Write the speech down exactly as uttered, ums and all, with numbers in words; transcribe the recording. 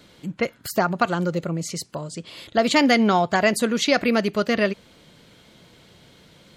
Stiamo parlando dei Promessi Sposi. La vicenda è nota. Renzo e Lucia, prima di poter realizzare